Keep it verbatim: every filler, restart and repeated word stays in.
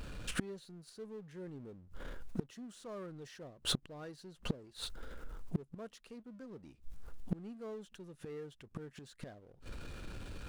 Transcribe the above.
Striason's civil journeyman, the true czar in the shop, supplies his place with much capability when he goes to the fairs to purchase cattle.